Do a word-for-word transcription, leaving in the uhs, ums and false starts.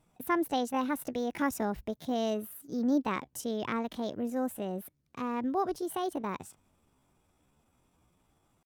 At some stage there has to be a cut-off because you need that to allocate resources. Um, what would you say to that?